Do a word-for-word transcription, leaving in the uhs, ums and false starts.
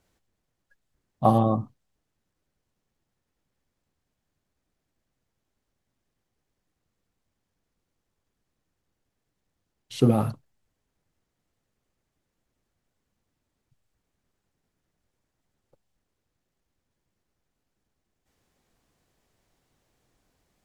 啊，是吧？